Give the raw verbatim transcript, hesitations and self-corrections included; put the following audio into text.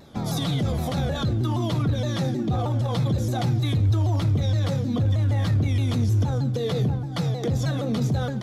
Si no fuera tú, da un poco esa actitud que me tiene distante. Piénsalo un instante.